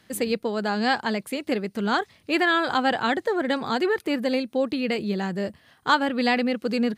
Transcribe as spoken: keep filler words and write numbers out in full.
செய்யப்போவதாக Alexei தெரிவித்துள்ளார். இதனால் அவர் அடுத்த வருடம் அதிபர் தேர்தலில் போட்டியிட இயலாது. அவர் விளாடிமிர் புதினிற்கு